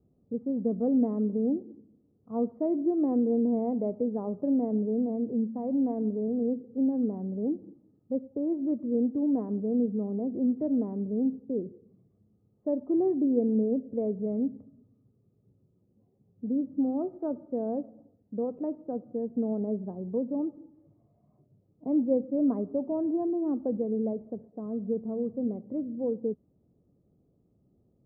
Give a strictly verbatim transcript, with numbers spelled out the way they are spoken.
This is double membrane. Outside जो membrane है that is outer membrane and inside membrane is inner membrane. The space between two membrane is known as inter membrane space. Circular D N A present these small structures, dot-like structures known as ribosomes। And जैसे mitochondria में यहाँ पर jelly like substance जो था वो उसे matrix बोलते थे।